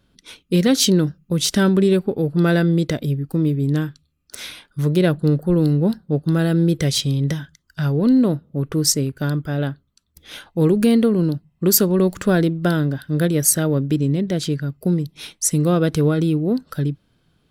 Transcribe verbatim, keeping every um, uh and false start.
era kino okitambulireko okumala mita ebikumi bina. Vugira ku nkulungo okumala mita kyenda, awo nno otuuse e Kampala. Olugendo luno lusobola okutwala ebbanga nga lya ssaawa bbiri n'eddakiika kkumi singa waba tewaliiwo kali